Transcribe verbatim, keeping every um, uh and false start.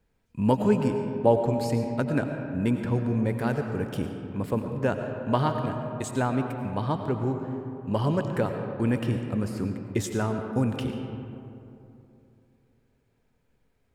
ꯃꯈꯣꯏꯒꯤ ꯄꯥꯎꯈꯨꯝꯁꯤꯡ ꯑꯗꯨꯅ ꯅꯤꯡꯊꯧꯕꯨ ꯃꯦꯛꯀꯥꯗ ꯄꯨꯔꯛꯈꯤ, ꯃꯐꯝ ꯑꯗꯨꯗ ꯃꯍꯥꯛꯅ ꯏꯁꯂꯥꯃꯤꯛ ꯃꯍꯥꯄ꯭ꯔꯚꯨ ꯃꯨꯍꯝꯃꯗꯀ ꯎꯅꯈꯤ ꯑꯃꯁꯨꯡ ꯏꯁꯂꯥꯝ ꯑꯣꯟꯈꯤ꯫